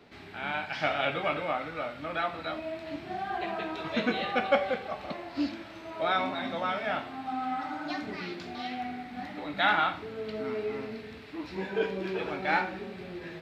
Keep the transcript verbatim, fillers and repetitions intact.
À, à đúng rồi đúng rồi đúng rồi, nó đau nó đau. Có ăn không? Ăn cậu ba đấy nha. Cậu ăn cá hả? Ừ. Cậu ăn cá.